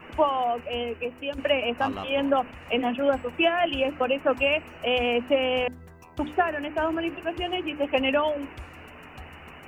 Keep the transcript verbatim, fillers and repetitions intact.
Eh, que siempre están pidiendo en ayuda social, y es por eso que eh, se usaron estas dos manifestaciones y se generó un